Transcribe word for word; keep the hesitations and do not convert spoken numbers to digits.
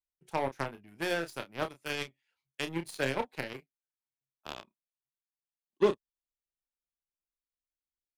tell them trying to do this, that, and the other thing. And you'd say, okay, um, look,